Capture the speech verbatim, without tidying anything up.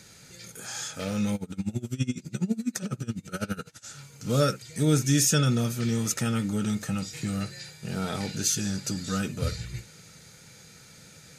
I don't know, the movie, the movie could have been better, but it was decent enough, and it was kind of good and kind of pure. Yeah, I hope the shit isn't too bright, but